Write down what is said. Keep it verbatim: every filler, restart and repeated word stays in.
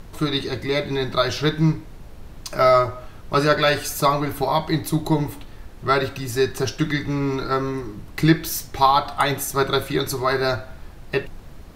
für dich erklärt in den drei Schritten. Äh, was ich ja gleich sagen will vorab, in Zukunft werde ich diese zerstückelten ähm, Clips, Part eins, zwei, drei, vier und so weiter